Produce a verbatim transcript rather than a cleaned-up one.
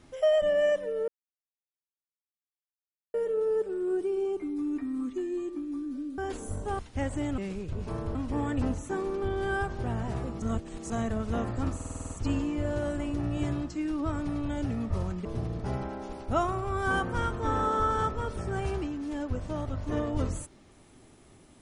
As in a morning summer arrives, not sight of love comes stealing into on a newborn day. Oh, I'm a, I'm a flaming with all the glow of